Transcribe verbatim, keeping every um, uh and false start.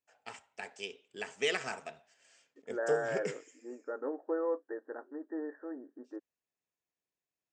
hasta que las velas ardan. Entonces... Claro, y cuando un juego te transmite eso y, y te